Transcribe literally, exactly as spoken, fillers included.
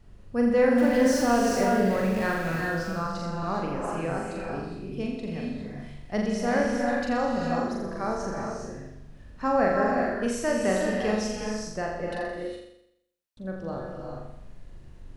When therefore he saw that every morning Amnon was not in body as he ought to be, he came to him, and desired him to tell him what was the cause of it. However, he said that he guessed that it was the blood.